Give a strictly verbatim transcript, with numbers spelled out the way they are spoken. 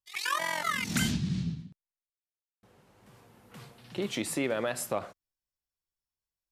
Kicsi szívem ezt a